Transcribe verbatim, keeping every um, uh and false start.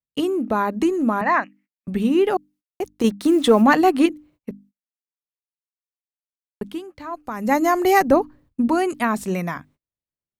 ᱤᱧ ᱵᱟᱨ ᱫᱤᱱ ᱢᱟᱲᱟᱝ ᱵᱷᱤᱲ ᱚᱠᱛᱚ ᱛᱤᱠᱤᱱ ᱡᱚᱢᱟᱜ ᱞᱟᱹᱜᱤᱫ ᱯᱟᱨᱠᱤᱝ ᱴᱷᱟᱶ ᱯᱟᱸᱡᱟ ᱧᱟᱢ ᱨᱮᱭᱟᱜ ᱫᱚ ᱵᱟᱹᱧ ᱟᱸᱥ ᱞᱮᱱᱟ ᱾